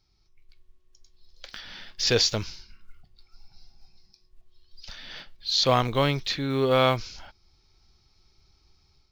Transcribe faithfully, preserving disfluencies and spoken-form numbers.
system. So I'm going to uh,